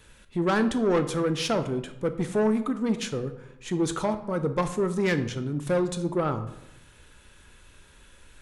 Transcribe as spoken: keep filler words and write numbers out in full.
He ran towards her and shouted, but before he could reach her, she was caught by the buffer of the engine and fell to the ground.